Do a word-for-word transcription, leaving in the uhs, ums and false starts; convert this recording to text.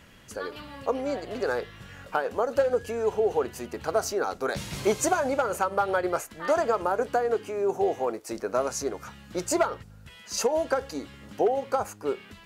あ、見, 見てない。はい、マルタイの給油方法について正しいのはどれ？いちばん、にばん、さんばんがあります。どれがマルタイの給油方法について正しいのか。いちばん、消火器、防火服、